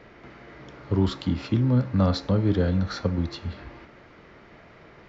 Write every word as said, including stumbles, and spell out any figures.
русские фильмы на основе реальных событий